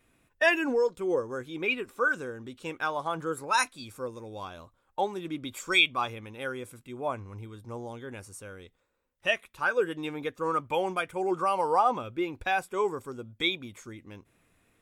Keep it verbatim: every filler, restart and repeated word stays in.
And in World Tour, where he made it further and became Alejandro's lackey for a little while, only to be betrayed by him in Area fifty-one when he was no longer necessary. Heck, Tyler didn't even get thrown a bone by Total Drama Rama, being passed over for the baby treatment.